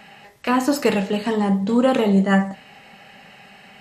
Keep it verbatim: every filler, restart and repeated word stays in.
Casos que reflejan la dura realidad.